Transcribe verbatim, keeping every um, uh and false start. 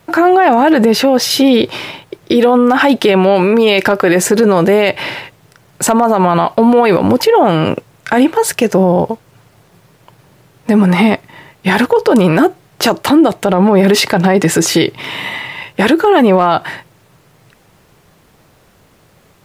考えはあるでしょうし、いろんな背景も見え隠れするので、様々な思いはもちろんありますけど、でもね、やることになっちゃったんだったらもうやるしかないですし、やるからには